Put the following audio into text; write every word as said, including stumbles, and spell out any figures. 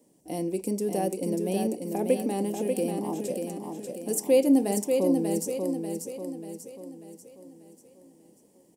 And we can do that in the main in Fabric main Manager Fabric game, Manager object. game object. Let's create an event. Let's create an event. Called